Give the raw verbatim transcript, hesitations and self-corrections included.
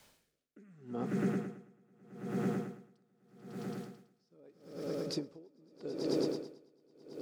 So it's important that